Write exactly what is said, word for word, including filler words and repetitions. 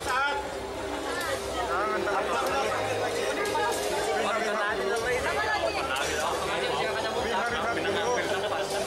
Saat. Jangan terlalu. Orang natin na rin. Hari-hari dulu.